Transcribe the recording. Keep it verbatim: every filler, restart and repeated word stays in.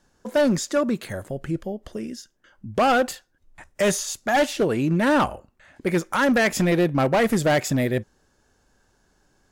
thing. Still be careful, people, please. But especially now, because I'm vaccinated, my wife is vaccinated.